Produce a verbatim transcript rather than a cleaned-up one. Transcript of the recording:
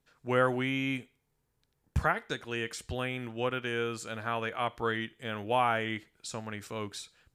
where we practically explained what it is and how they operate and why so many folks